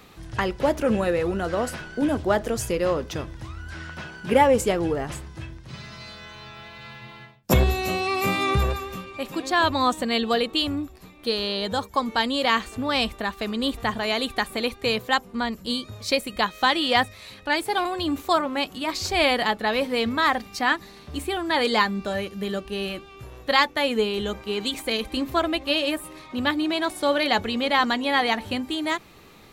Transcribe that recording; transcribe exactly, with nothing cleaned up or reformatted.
al cuatro nueve uno dos uno cuatro cero ocho. Graves y agudas. Escuchábamos en el boletín que dos compañeras nuestras, feministas, radialistas, Celeste Frapman y Jessica Farías, realizaron un informe y ayer, a través de Marcha, hicieron un adelanto de, de lo que trata y de lo que dice este informe, que es ni más ni menos sobre la primera mañana de Argentina.